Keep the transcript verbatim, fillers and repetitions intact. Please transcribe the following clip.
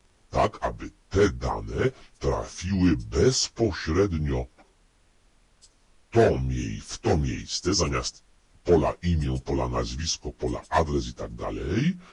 tak aby te dane trafiły bezpośrednio to mie w to miejsce, zamiast pola imię, pola nazwisko, pola adres i tak dalej,